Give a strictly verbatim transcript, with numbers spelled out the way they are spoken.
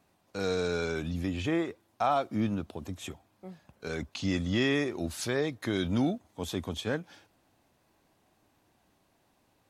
euh, l'I V G a une protection mmh. euh, qui est liée au fait que nous, Conseil constitutionnel,